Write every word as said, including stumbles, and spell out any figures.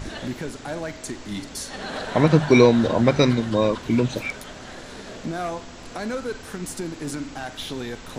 because I like to eat. عامة كلهم عامة هم كلهم صح. Now, I know that Princeton isn't actually a